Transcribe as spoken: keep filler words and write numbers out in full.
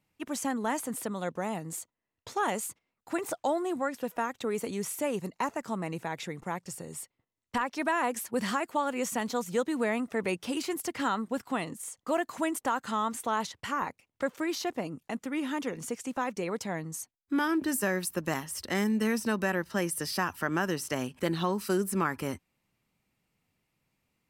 percent less than similar brands. Plus, Quince only works with factories that use safe and ethical manufacturing practices. Pack your bags with high-quality essentials you'll be wearing for vacations to come with Quince. Go to quince.com slash pack for free shipping and three sixty-five day returns. Mom deserves the best, and there's no better place to shop for Mother's Day than Whole Foods Market.